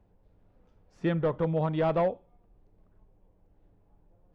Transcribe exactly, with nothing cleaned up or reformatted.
CM doctor Mohan Yadav